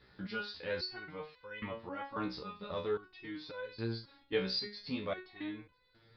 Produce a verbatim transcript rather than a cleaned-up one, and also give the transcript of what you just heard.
just as kind of a frame of reference of the other two sizes. You have a sixteen by ten